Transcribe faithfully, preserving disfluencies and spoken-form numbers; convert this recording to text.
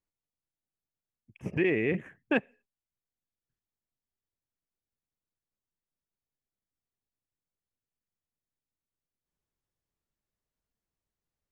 Sì?